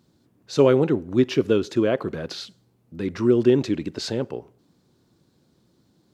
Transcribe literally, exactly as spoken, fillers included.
So I wonder which of those two acrobats they drilled into to get the sample.